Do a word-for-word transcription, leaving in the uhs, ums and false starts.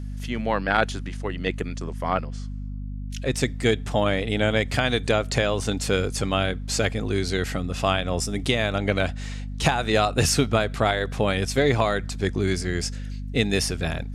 few more matches before you make it into the finals. It's a good point, you know, and it kind of dovetails into to my second loser from the finals. And again, I'm going to caveat this with my prior point. It's very hard to pick losers in this event.